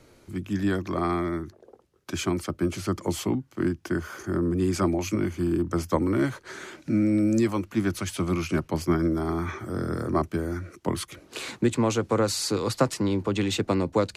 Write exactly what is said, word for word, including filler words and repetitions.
Wigilia dla tysiąc pięćset osób, i tych mniej zamożnych i bezdomnych. Niewątpliwie coś, co wyróżnia Poznań na mapie Polski. Być może po raz ostatni podzieli się pan opłatkiem